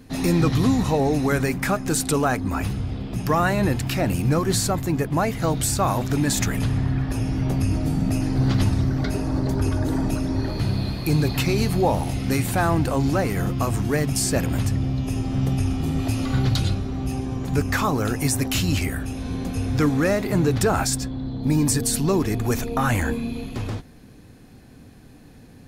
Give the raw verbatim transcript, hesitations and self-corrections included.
In the blue hole where they cut the stalagmite, Brian and Kenny notice something that might help solve the mystery. In the cave wall, they found a layer of red sediment. The color is the key here. The red in the dust means it's loaded with iron.